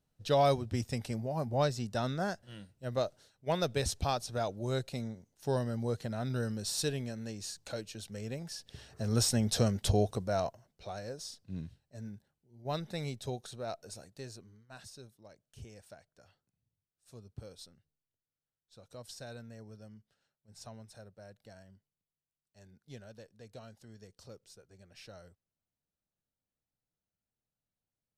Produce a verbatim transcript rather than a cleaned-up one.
Jai would be thinking, why why has he done that? Mm. You know, but one of the best parts about working for him and working under him is sitting in these coaches' meetings and listening to him talk about players. Mm. And one thing he talks about is like there's a massive like care factor for the person. So like I've sat in there with him when someone's had a bad game and, you know, that they're going through their clips that they're going to show.